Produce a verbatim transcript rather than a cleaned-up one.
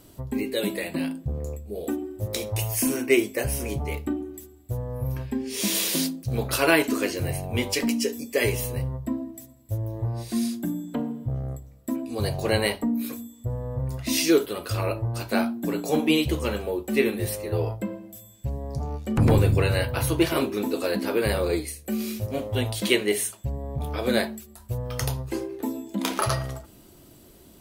入れたみたいな、もう激痛で痛すぎて、もう辛いとかじゃないです。めちゃくちゃ痛いですね。もうね、これね、シロットの方、これコンビニとかでも売ってるんですけど、もうね、これね、遊び半分とかで食べない方がいいです。本当に危険です。危ない。